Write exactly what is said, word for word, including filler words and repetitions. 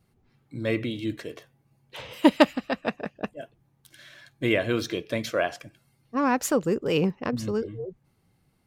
maybe you could. yeah. But yeah, it was good. Thanks for asking. Oh, absolutely. Absolutely. Mm-hmm.